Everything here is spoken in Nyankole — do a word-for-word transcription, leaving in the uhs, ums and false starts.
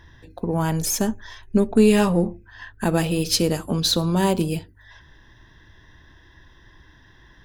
kurwanisa n'okwihaho abahekyera omu Somalia.